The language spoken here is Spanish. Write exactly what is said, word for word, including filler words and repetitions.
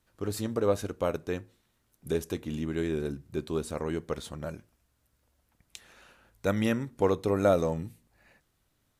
pero siempre va a ser parte de este equilibrio y de, de tu desarrollo personal. También, por otro lado,